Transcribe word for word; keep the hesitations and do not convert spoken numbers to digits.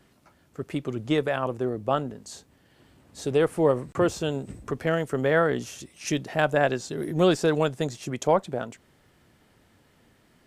for people to give out of their abundance. So therefore, a person preparing for marriage should have that as, it really said one of the things that should be talked about.